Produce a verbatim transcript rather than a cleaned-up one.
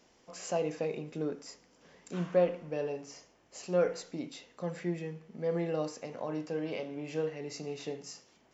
Side effects include impaired balance, slurred speech, confusion, memory loss, and auditory and visual hallucinations.